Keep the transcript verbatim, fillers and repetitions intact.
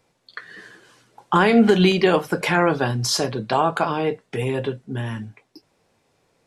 "I'm the leader of the caravan," said a dark-eyed, bearded man.